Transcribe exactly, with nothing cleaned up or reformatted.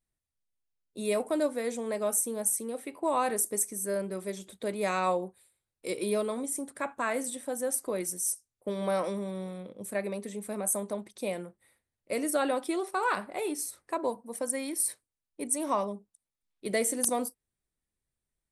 E eu, quando eu vejo um negocinho assim, eu fico horas pesquisando, eu vejo tutorial, e, e eu não me sinto capaz de fazer as coisas com uma- um, um fragmento de informação tão pequeno. Eles olham aquilo e falam: ah, é isso, acabou, vou fazer isso, e desenrolam. E daí, se eles vão.